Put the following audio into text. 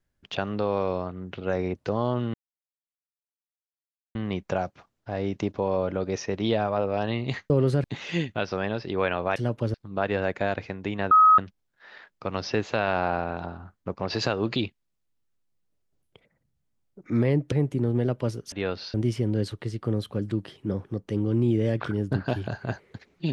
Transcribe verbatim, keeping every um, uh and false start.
escuchando reggaetón y trap. Ahí tipo lo que sería Bad Bunny, Todos los artistas más o menos. Y bueno, va- la pasan. varios de acá de Argentina también. ¿Conoces a... ¿Lo conoces a Duki? Men, argentinos me la pasan Dios. diciendo eso que si conozco al Duki. No, no tengo ni idea quién es Duki.